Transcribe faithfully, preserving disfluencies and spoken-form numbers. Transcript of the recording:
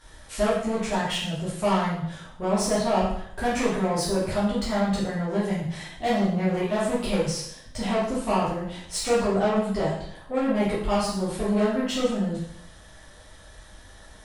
felt the attraction of the fine, well-set-up country girls who had come to town to earn a living, and in nearly every case to help the father struggle out of debt or to make it possible for the younger children